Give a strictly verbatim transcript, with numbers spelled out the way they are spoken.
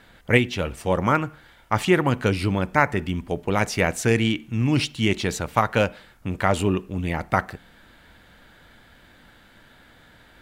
Rachel Foreman afirmă că jumătate din populația țării nu știe ce să facă în cazul unui atac.